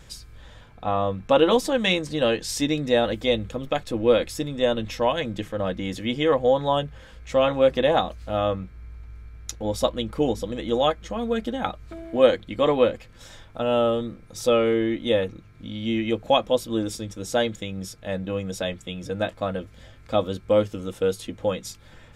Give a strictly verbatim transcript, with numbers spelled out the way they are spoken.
Um, but it also means, you know, sitting down, again, comes back to work, sitting down and trying different ideas. If you hear a horn line, try and work it out. Um, or something cool, something that you like, try and work it out. Work, you got to work. Um, so, yeah, you, you're quite possibly listening to the same things and doing the same things, and that kind of covers both of the first two points.